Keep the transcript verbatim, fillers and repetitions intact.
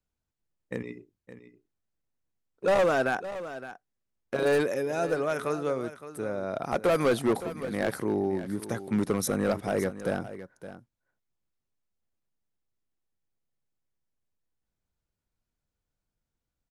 يعني يعني لا لا لا لا لا لا ال- ال- هذا الواحد خلاص بقى بت... حتى بعد ما مش بيخرج يعني اخره بيفتح الكمبيوتر مثلا يلعب حاجه بتاع.